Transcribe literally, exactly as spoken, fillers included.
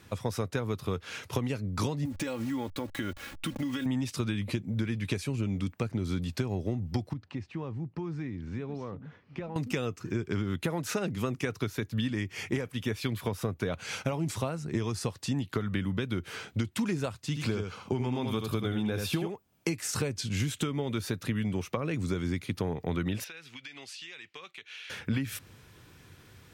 À France Inter, votre première grande interview en tant que toute nouvelle ministre de l'Éducation. Je ne doute pas que nos auditeurs auront beaucoup de questions à vous poser. zéro un quarante-quatre, euh, quarante-cinq vingt-quatre sept mille et, et application de France Inter. Alors une phrase est ressortie, Nicole Belloubet, de, de tous les articles au, au moment, moment de votre, votre nomination. nomination. Extraite justement de cette tribune dont je parlais, que vous avez écrite en, en deux mille seize. Vous dénonciez à l'époque les